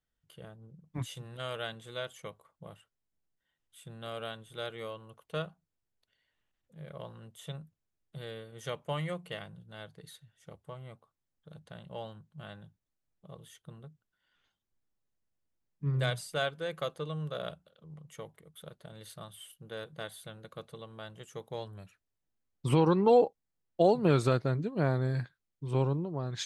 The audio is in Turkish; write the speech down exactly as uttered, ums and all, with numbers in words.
Yani Hı. Çinli öğrenciler çok var. Çinli öğrenciler yoğunlukta. E, onun için e, Japon yok yani neredeyse. Japon yok. Zaten ol yani alışkınlık. Hmm. Derslerde katılım da çok yok zaten. Lisans de, derslerinde katılım bence çok olmuyor. Zorunlu olmuyor zaten değil mi yani? Zorunlu mu? Yani